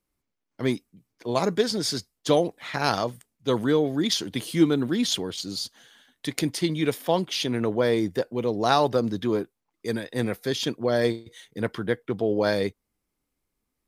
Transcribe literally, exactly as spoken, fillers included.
I mean, a lot of businesses don't have the real resource, the human resources to continue to function in a way that would allow them to do it in a, an efficient way, in a predictable way.